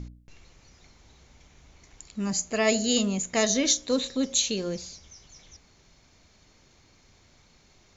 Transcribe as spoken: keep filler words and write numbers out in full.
настроение скажи что случилось